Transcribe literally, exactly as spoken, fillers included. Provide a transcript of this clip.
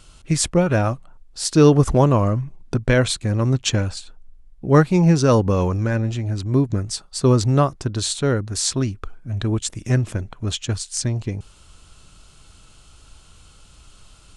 He spread out, still with one arm, the bearskin on the chest, working his elbow and managing his movements so as not to disturb the sleep into which the infant was just sinking.